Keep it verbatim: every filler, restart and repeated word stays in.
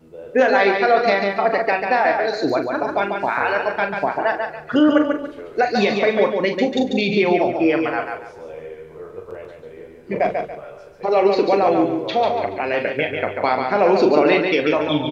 เพื่ออะไรถ้าเราแทงเขาจะกันได้เขาจะสวนแล้วก็ฟันขวาแล้วก็ฟันขวาได้คือมันละเอียดไปหมดในทุกๆดีเทลของเกมนะครับคือแบบถ้าเรารู้สึกว่าเราชอบกับอะไรแบบนี้กับความถ้าเรารู้สึกว่าเราเล่นเกมเราอิน